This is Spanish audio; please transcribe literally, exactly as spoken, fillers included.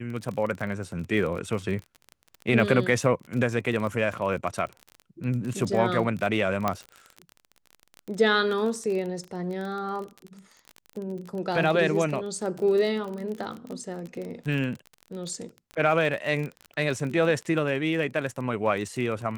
mucha pobreza en ese sentido, eso sí. Y no mm. creo que eso, desde que yo me fui, haya dejado de pasar. Supongo ya. que aumentaría, además. Ya, ¿no? Sí, en España, con cada Pero a ver, crisis bueno. que nos sacude, aumenta. O sea que, mm. no sé. Pero a ver, en, en el sentido de estilo de vida y tal, está muy guay, sí. O sea,